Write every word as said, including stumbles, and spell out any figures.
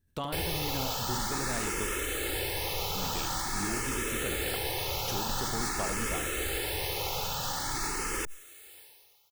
താരതമ്യേന ദുർബലരായവർ യോഗ്യതയ്ക്ക് കളിക്കണം ചോദിച്ചപ്പോൾ പറഞ്ഞതാണ്.